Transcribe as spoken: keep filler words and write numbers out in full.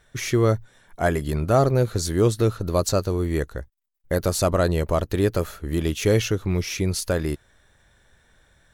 о легендарных звездах двадцатого века. Это собрание портретов величайших мужчин столетия.